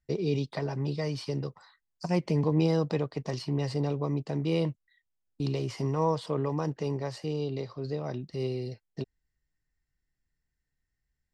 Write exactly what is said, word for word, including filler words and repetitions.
Erika, la amiga, diciendo, ay, tengo miedo, pero ¿qué tal si me hacen algo a mí también? Y le dicen, no, solo manténgase lejos de, Val- de,